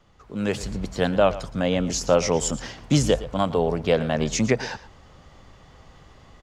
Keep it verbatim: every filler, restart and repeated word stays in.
Üniversiteti bitirəndə artıq müəyyən bir staj olsun. Biz də buna doğru gəlməliyik. Çünki